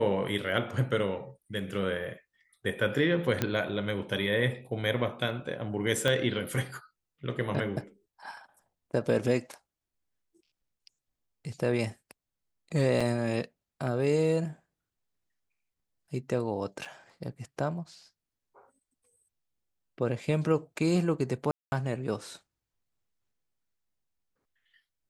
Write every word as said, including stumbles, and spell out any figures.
irreal, pues, pero dentro de, de esta trivia, pues la, la me gustaría es comer bastante hamburguesa y refresco, lo que más me gusta. Está perfecto, está bien. Eh, a ver, ahí te hago otra, ya que estamos. Por ejemplo, ¿qué es lo que te pone más nervioso?